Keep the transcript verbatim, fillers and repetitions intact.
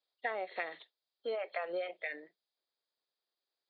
ใช่ค่ะ แยกกัน ๆ